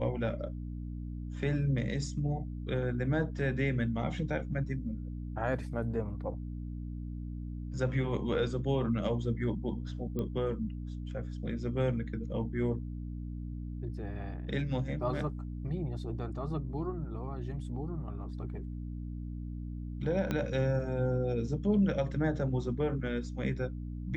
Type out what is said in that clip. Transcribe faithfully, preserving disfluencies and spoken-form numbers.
أو لا. فيلم اسمه آه، لمات ديمون، ما اعرفش انت عارف مات ديمون ولا لا. عارف مات ديمون طبعا. ذا بيو ذا بورن او ذا بيو بو- اسمه بيرن، مش عارف اسمه ايه، ذا بيرن كده او بيور. إذا انت المهم. قصدك مين يا اسطى؟ ده انت قصدك بورن اللي هو جيمس بورن ولا قصدك ايه؟ لا لا لا، ذا بورن التيماتم، وذا بيرن اسمه ايه ده،